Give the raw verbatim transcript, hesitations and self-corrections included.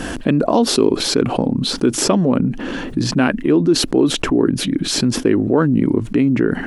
And also, said Holmes, that someone is not ill-disposed towards you, since they warn you of danger.